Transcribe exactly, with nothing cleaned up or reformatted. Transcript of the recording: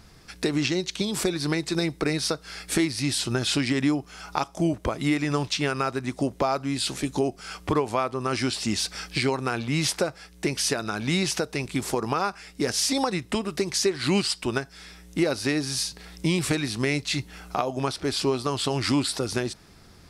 Teve gente que, infelizmente, na imprensa fez isso, né? Sugeriu a culpa, e ele não tinha nada de culpado, e isso ficou provado na justiça. Jornalista tem que ser analista, tem que informar e, acima de tudo, tem que ser justo, né? E, às vezes, infelizmente, algumas pessoas não são justas, né?